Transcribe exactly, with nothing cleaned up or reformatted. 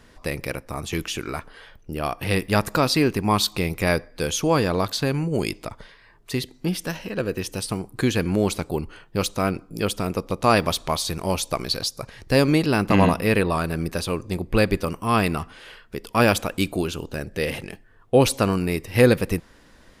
kertaan syksyllä. Ja he jatkaa silti maskien käyttöä suojellakseen muita. Siis mistä helvetistä tässä on kyse muusta kuin jostain, jostain tota taivaspassin ostamisesta? Tämä ei ole millään tavalla mm. erilainen, mitä se on, niin kuin plebit on aina ajasta ikuisuuteen tehnyt. Ostanut niitä helvetin